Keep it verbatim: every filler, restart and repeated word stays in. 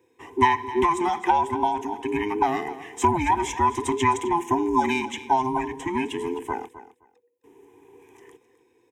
That does not cause the module to get in the bag, so we have a strut that's adjustable from one inch all the way to two inches in the front.